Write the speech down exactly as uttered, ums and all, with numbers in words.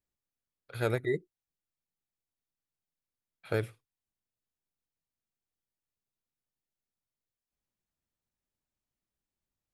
خلاك ايه؟ حلو.